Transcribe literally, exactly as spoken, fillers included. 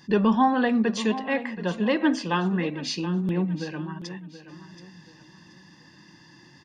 De behanneling betsjut ek dat libbenslang medisinen jûn wurde moatte.